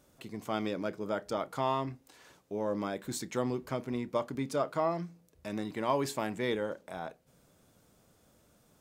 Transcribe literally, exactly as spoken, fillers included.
You can find me at mike levesque dot com or my acoustic drum loop company, buckabeat dot com. And then you can always find Vader at